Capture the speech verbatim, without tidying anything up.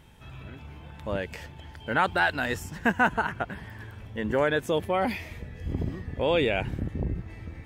Like, they're not that nice. Enjoying it so far? Mm-hmm. Oh yeah.